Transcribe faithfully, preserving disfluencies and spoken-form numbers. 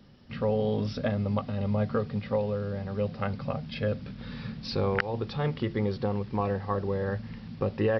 controls and, the, and a microcontroller and a real-time clock chip. So all the timekeeping is done with modern hardware, but the